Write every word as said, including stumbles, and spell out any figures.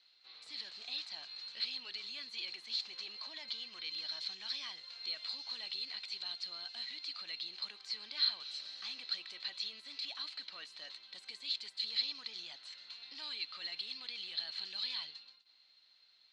Sie wirken älter. Remodellieren Sie Ihr Gesicht mit dem Kollagenmodellierer von L'Oreal. Der Pro-Kollagen-Aktivator erhöht die Kollagenproduktion der Haut. Eingeprägte Partien sind wie aufgepolstert. Das Gesicht ist wie remodelliert. Neue Kollagenmodellierer von L'Oreal.